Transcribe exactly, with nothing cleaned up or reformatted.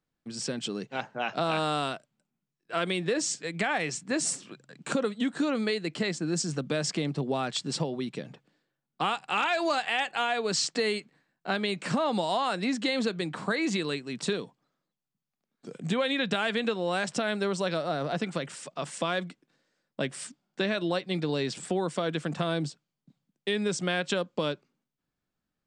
essentially. uh, I mean, this guys, this could have you could have made the case that this is the best game to watch this whole weekend. Uh, Iowa at Iowa State. I mean, come on, these games have been crazy lately too. Do I need to dive into the last time there was like a uh, I think like f- a five, like f- they had lightning delays four or five different times in this matchup, but